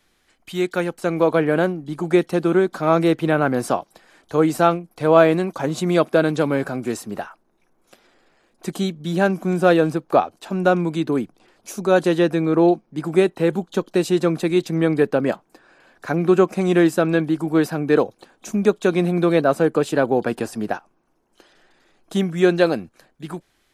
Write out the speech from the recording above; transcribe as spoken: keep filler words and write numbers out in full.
비핵화 협상과 관련한 미국의 태도를 강하게 비난하면서 더 이상 대화에는 관심이 없다는 점을 강조했습니다. 특히 미한 군사 연습과 첨단 무기 도입, 추가 제재 등으로 미국의 대북 적대시 정책이 증명됐다며 강도적 행위를 일삼는 미국을 상대로 충격적인 행동에 나설 것이라고 밝혔습니다. 김 위원장은 미국